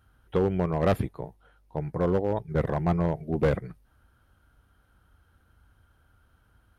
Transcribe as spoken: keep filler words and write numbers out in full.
Todo un monográfico, con prólogo de Romano Gubern.